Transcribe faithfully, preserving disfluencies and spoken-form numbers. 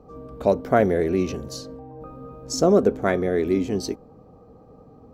called primary lesions. Some of the primary lesions